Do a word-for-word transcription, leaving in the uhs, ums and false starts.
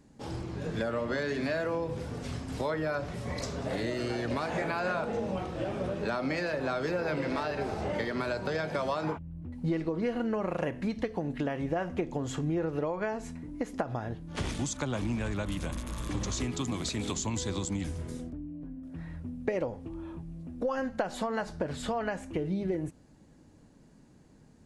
Le robé dinero, joyas y más que nada la vida, la vida de mi madre, que me la estoy acabando. Y el gobierno repite con claridad que consumir drogas está mal. Busca la línea de la vida, ochocientos, novecientos once, dos mil. Pero, ¿cuántas son las personas que viven